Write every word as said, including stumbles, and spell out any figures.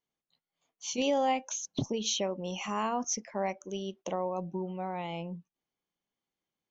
Felix, please show me how to correctly throw a boomerang.